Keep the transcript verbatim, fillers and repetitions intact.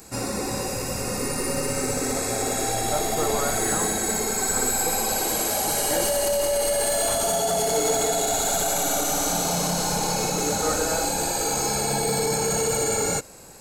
That's where we're at now.